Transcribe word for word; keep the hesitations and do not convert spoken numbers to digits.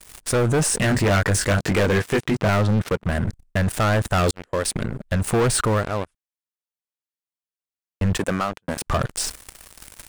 So this Antiochus got together fifty thousand footmen, and five thousand horsemen, and fourscore elephants, into the mountainous parts,